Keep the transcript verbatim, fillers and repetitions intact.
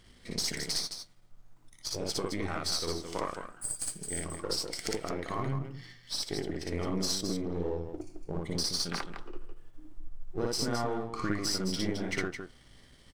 constraints. So that's what we have so far. Again, I'll press the foot icon, just to everything on the screen will more consistent. Let's now create some geometric